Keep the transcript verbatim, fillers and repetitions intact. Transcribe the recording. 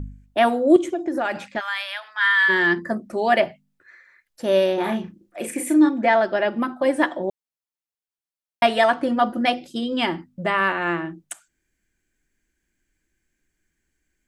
É o último episódio, que ela é uma cantora, que é. Ai, esqueci o nome dela agora, alguma coisa. Aí ela tem uma bonequinha da.